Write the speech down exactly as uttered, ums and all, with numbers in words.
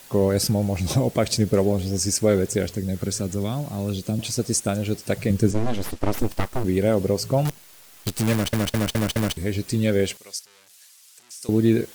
Ako ja som mal možno opačný problém, že som si svoje veci až tak nepresadzoval, ale že tam, čo sa ti stane, že to je také intenzívne, že si proste v takom víre obrovskom, že ty nemáš, nemáš, nemáš, nemáš, nemáš, hej, že ty nevieš proste. sto ľudí